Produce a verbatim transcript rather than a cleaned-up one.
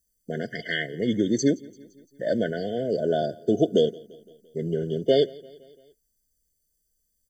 mà nó hài hài, nó vui vui chút xíu để mà nó gọi là thu hút được những những, những cái